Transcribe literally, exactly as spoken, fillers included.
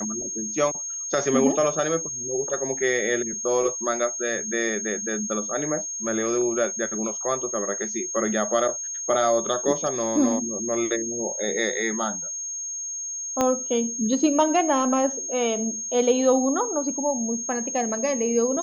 llaman la atención. O sea, si me uh-huh. gustan los animes, pues me gusta como que el, todos los mangas de, de, de, de, de los animes. Me leo de, de algunos cuantos, la verdad que sí. Pero ya para, para otra cosa no, uh-huh. no, no, no leo eh, eh, eh, manga. Ok, yo sí manga nada más, eh, he leído uno, no soy como muy fanática del manga, he leído uno,